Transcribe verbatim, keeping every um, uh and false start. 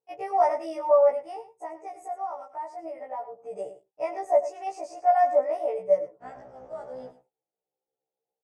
Negative ವರದಿ ಇರುವವರಿಗೆ ಸಂಚರಿಸಲು ಅವಕಾಶ ನೀಡಲಾಗುತ್ತಿದೆ ಎಂದು ಸಚಿವೆ ಶಶಿಕಲಾ ಜೊಲ್ಲೆ ಹೇಳಿದರು.